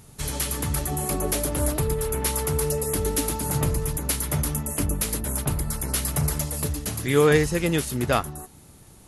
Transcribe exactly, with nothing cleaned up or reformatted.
브이오에이 세계뉴스입니다.